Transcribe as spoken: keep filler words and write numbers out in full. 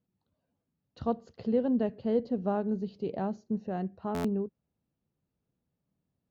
Trotz klirrender Kälte wagen sich die ersten für ein paar Minuten